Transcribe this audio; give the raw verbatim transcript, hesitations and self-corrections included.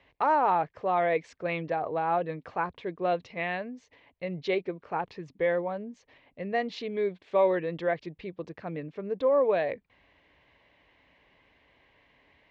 Ah! Clara exclaimed out loud and clapped her gloved hands, and Jacob clapped his bare ones, and then she moved forward and directed people to come in from the doorway.